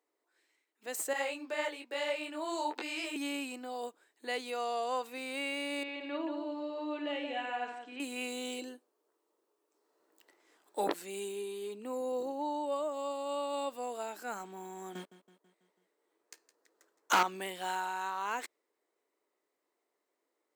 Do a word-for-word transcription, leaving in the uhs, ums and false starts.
וסעים בליבנו בינו ליובינו לישכיל ובינו אוברך המון אמרה